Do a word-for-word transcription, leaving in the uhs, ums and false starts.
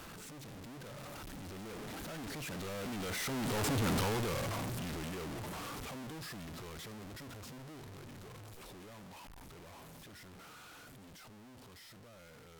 风险低的一个业务，当然你可以选择那个收益高、风险高的一个业务，他们都是一个相对于正态分布的一个图样嘛，对吧？就是你成功和失败，呃，